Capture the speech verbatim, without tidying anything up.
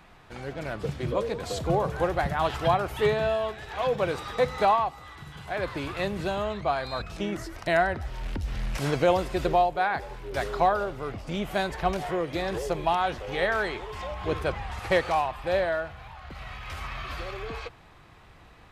And they're going to be looking to score. Quarterback Alex Waterfield, oh, but it's picked off right at the end zone by Marquise Tarrant. And the Villains get the ball back. That Carter defense coming through again. Samaj Gary with the pick off there.